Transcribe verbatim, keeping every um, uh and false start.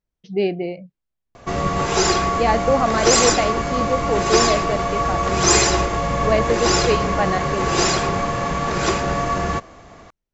दे दे, या तो हमारे वो टाइम की जो फोटो है सर के साथ में, वैसे कुछ फ्रेम बना के।